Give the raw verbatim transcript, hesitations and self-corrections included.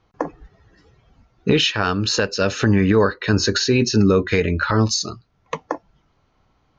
Isham sets off for New York and succeeds in locating Carlson.